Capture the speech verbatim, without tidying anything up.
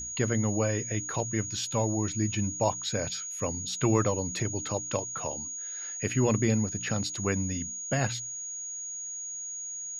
giving away a copy of the Star Wars Legion box set from store dot on tabletop dot com. If you want to be in with a chance to win the best